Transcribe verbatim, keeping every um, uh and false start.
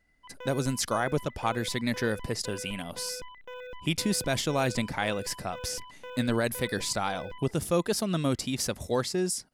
that was inscribed with the potter's signature of Pistozinos. He too specialized in Kylix cups, in the red figure style, with a focus on the motifs of horses,